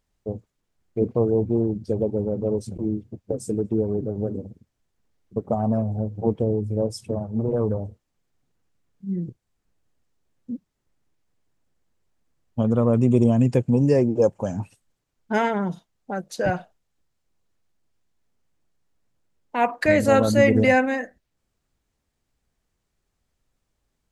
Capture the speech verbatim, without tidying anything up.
तो देखो वो भी जगह जगह पर उसकी फैसिलिटी अवेलेबल है। दुकानें हैं, होटल, रेस्टोरेंट मिल रहा है। हम्म। हैदराबादी बिरयानी तक मिल जाएगी आपको यहाँ। हाँ। अच्छा, आपके हिसाब हैदराबादी से बिरयानी। इंडिया में